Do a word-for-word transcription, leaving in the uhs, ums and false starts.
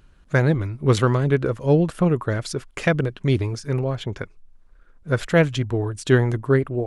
Van Emmen was reminded of old photographs of cabinet meetings in Washington, of strategy boards during the Great War.